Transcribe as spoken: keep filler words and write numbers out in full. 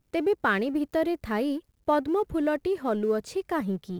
ତେବେ ପାଣି ଭିତରେ ଥାଇ ପଦ୍ମଫୁଲଟି ହଲୁଅଛି କାହିଁକି?